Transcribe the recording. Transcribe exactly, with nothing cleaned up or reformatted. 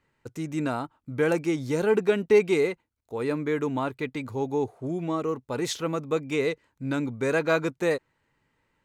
ಪ್ರತಿದಿನ ಬೆಳಗ್ಗೆ ಎರಡ್ ಗಂಟೆಗೇ ಕೊಯಂಬೇಡು ಮಾರ್ಕೆಟ್ಟಿಗ್ ಹೋಗೋ ಹೂ ಮಾರೋರ್ ಪರಿಶ್ರಮದ್ ಬಗ್ಗೆ ನಂಗ್ ಬೆರಗಾಗತ್ತೆ.